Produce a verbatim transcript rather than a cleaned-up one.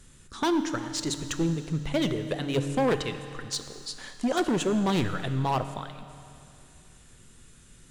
Contrast is between the competitive and the authoritative principles. The others are minor and modifying.